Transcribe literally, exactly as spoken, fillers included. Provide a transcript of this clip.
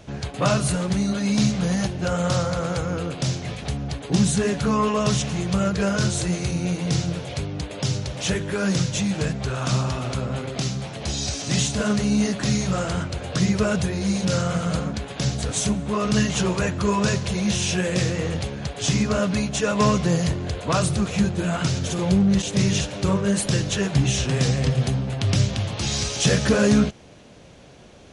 Baza milimetar uz ekološki magazin, čekajući vetar. Ništa nije kriva, kriva Drina, za suporne čovekove kiše, živa bića vode, vazduh jutra, što uništiš, to ne steče više. Čekaju